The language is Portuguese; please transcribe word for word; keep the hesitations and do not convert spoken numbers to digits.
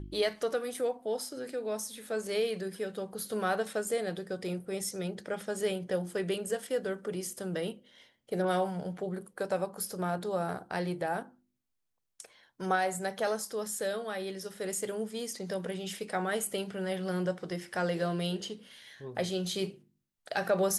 E é totalmente o oposto do que eu gosto de fazer e do que eu tô acostumada a fazer, né? Do que eu tenho conhecimento para fazer. Então foi bem desafiador por isso também, que não é um, um público que eu estava acostumado a, a lidar. Mas naquela situação, aí eles ofereceram um visto. Então, para a gente ficar mais tempo na Irlanda, poder ficar legalmente, a Uhum. gente acabou